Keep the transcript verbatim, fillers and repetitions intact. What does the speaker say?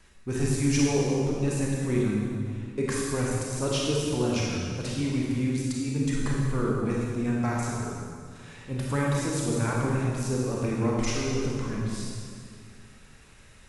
with his usual openness and freedom, expressed such displeasure that he refused even to confer with the ambassador, and Francis was apprehensive of a rupture with the prince.